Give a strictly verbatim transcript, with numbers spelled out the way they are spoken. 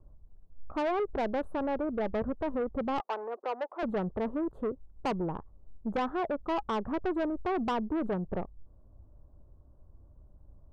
ଖୟାଲ ପ୍ରଦର୍ଶନରେ ବ୍ୟବହୃତ ହେଉଥିବା ଅନ୍ୟ ପ୍ରମୁଖ ଯନ୍ତ୍ର ହେଉଛି ତବଲା, ଯାହା ଏକ ଆଘାତଜନିତ ବାଦ୍ୟଯନ୍ତ୍ର।